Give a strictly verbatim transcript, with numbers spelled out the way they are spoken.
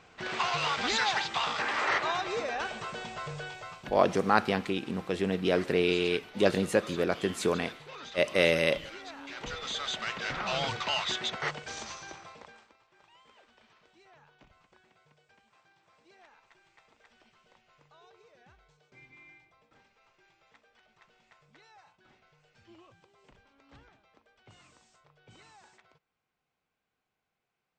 Poi aggiornati anche in occasione di altre, di altre iniziative, l'attenzione è, è